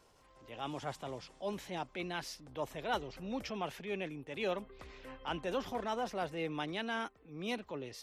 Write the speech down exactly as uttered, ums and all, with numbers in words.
Llegamos hasta los once, apenas doce grados, mucho más frío en el interior, ante dos jornadas, las de mañana miércoles